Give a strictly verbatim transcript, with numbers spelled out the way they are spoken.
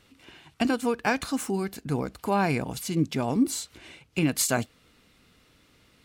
En dat wordt uitgevoerd door het Choir of Saint John's in het stadje